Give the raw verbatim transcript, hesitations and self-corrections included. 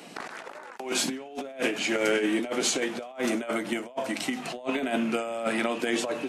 It's the old adage, uh, you never say die, you never give up, you keep plugging, and, uh, you know, days like this